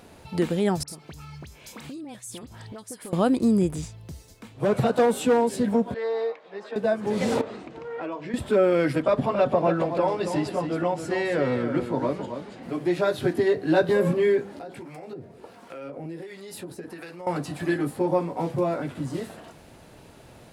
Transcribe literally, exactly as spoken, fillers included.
de Briançon. Immersion dans ce forum inédit. Votre attention, s'il vous plaît, messieurs, dames, bonjour. Alors juste, euh, je ne vais pas prendre la parole longtemps, mais c'est histoire de lancer euh, le forum. Donc déjà, souhaiter la bienvenue à tout le monde. Euh, on est réunis sur cet événement intitulé le Forum Emploi Inclusif.